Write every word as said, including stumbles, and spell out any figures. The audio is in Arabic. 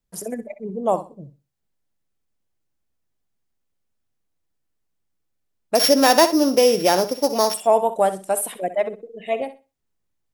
زمان كان بالله. بس مع باك من بعيد يعني تخرج مع اصحابك وهتتفسح وهتعمل كل حاجه.